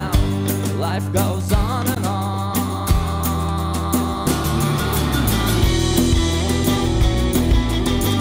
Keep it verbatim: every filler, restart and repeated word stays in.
Life goes on and on.